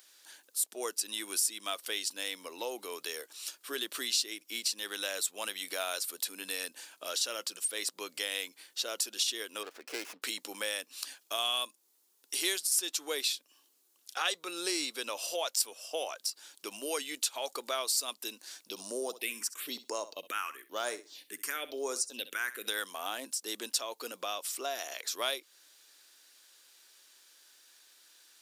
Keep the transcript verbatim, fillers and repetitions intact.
Sports, and you will see my face, name, or logo there. Really appreciate each and every last one of you guys for tuning in. Uh, shout out to the Facebook gang. Shout out to the shared notification people, man. Um, here's the situation. I believe in the hearts of hearts, the more you talk about something, the more things creep up about it, right? The Cowboys, in the back of their minds, they've been talking about flags, right?